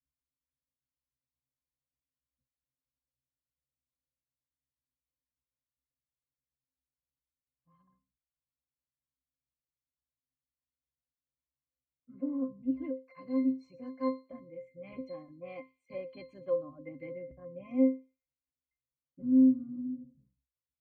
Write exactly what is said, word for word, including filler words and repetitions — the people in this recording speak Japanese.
もう見るからに違かったんですね、じゃあね、清潔度のレベルがね。うんうん。